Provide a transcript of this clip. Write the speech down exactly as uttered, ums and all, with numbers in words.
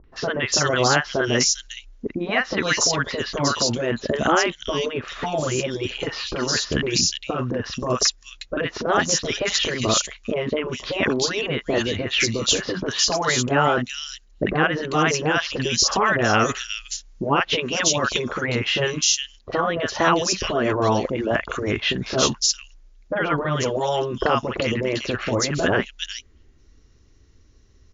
Sunday sermon last Sunday. Yes, it records historical events, and I believe fully in the historicity of this book. But it's not just a history book, and, and we can't read it as a history book. This is the story of God that God is inviting us to be part of, watching Him work in creation, telling us how we play a role in that creation. So there's a really long, complicated answer for you, but I